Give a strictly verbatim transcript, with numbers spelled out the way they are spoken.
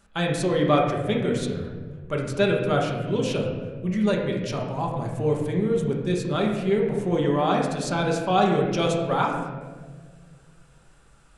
I am sorry about your fingers, sir, but instead of thrashing Lusha, would you like me to chop off my four fingers with this knife here before your eyes to satisfy your just wrath?